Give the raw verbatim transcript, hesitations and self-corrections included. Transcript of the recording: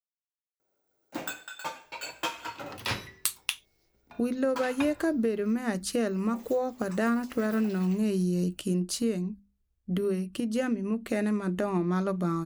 Wi lobo aye kabedo me acel ma kwo pa dano twero nonge iye i kin ceng, dwe ki jami mukene madongo malo banga.